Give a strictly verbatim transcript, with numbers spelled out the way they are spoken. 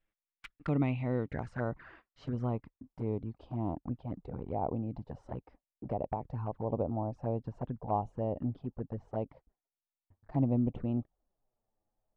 go to my hairdresser, she was like, dude, you can't, we can't do it yet. We need to just, like, get it back to health a little bit more. So I just had to gloss it and keep with this, like, kind of in between